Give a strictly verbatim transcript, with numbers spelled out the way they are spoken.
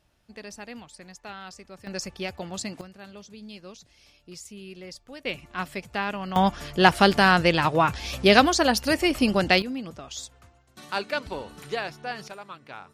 Interesaremos en esta situación de sequía cómo se encuentran los viñedos y si les puede afectar o no la falta del agua. Llegamos a las trece y cincuenta y un minutos. Al campo ya está en Salamanca.